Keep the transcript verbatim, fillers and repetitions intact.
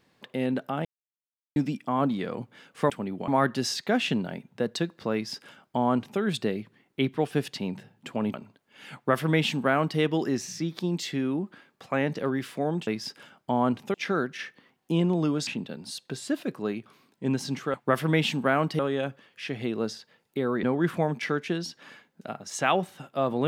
and I knew the audio from twenty-one from our discussion night that took place on Thursday, April fifteenth, twenty-one. Reformation Roundtable is seeking to plant a Reformed place on the church in Lewis, Washington, specifically in the Central Reformation Roundtable, Chehalis area. No Reformed churches uh, south of Olympia.